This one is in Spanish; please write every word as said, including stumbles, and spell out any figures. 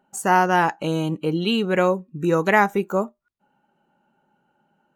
basada en el libro biográfico